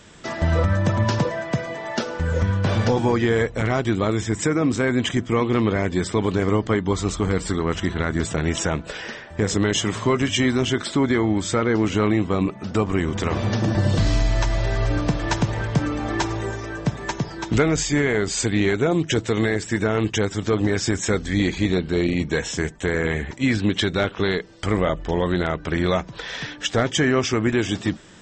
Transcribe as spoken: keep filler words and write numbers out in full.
Ovo je Radio dvadeset sedam, zajednički program Radija Slobodna Evropa i bosansko-hercegovačkih radiostanica. Ja sam Ešref Hodžić i iz našeg studija u Sarajevu želim vam dobro jutro. Danas je srijeda, četrnaesti dan četvrtog mjeseca dvije hiljade desete. Izmiče dakle prva polovina aprila. Šta će još obilježiti